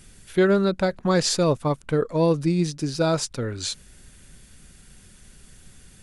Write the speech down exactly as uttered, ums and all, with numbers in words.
fear an attack myself after all these disasters.